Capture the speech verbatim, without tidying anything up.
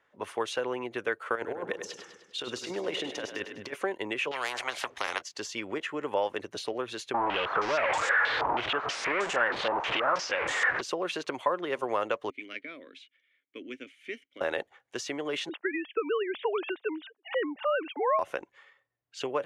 before settling into their current orbits. So the simulation tested different initial arrangements of planets to see which would evolve into the solar system we know so well. With just four giant planets at the outset, the solar system hardly ever wound up looking like ours. But with a fifth planet, the simulations produced familiar solar systems ten times more often. So what